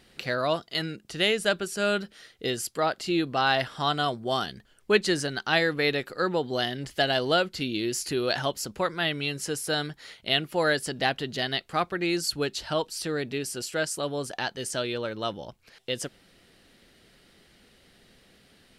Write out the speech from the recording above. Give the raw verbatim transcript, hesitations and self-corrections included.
Carol, and today's episode is brought to you by Hana One, which is an Ayurvedic herbal blend that I love to use to help support my immune system and for its adaptogenic properties, which helps to reduce the stress levels at the cellular level. It's a